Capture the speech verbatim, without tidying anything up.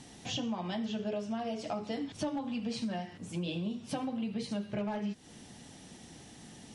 moment, żeby rozmawiać o tym, co moglibyśmy zmienić, co moglibyśmy wprowadzić